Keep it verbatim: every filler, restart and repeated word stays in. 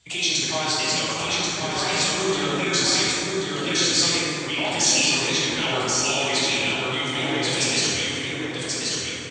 Occasion to the cause is no occasion to the cause is no prove your leaders society. Your leaders society. We often see religion in our always be in our youth. We always difference in history. Difference in history.